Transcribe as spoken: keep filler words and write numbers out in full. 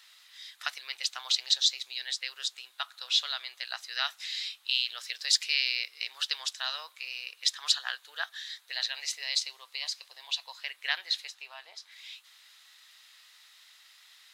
Fácilmente estamos en esos seis millones de euros de impacto solamente en la ciudad y lo cierto es que hemos demostrado que estamos a la altura de las grandes ciudades europeas, que podemos acoger grandes festivales.